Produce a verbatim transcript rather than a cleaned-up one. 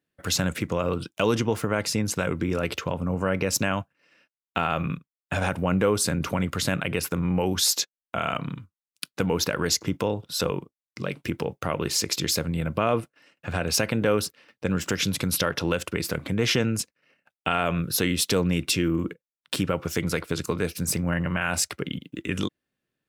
percent of people el- eligible for vaccines, so that would be like twelve and over, I guess now, um, have had one dose, and twenty percent, I guess the most, um, the most at risk people. So like people probably sixty or seventy and above have had a second dose. Then restrictions can start to lift based on conditions. Um, so you still need to keep up with things like physical distancing, wearing a mask, but it